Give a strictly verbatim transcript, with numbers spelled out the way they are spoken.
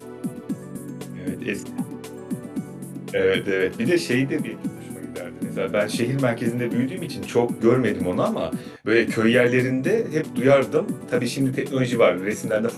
Evet, eski Evet, evet. Bir de şey de benim hoşuma giderdi. Mesela ben şehir merkezinde büyüdüğüm için çok görmedim onu ama böyle köy yerlerinde hep duyardım. Tabii şimdi teknoloji var. Resimlerde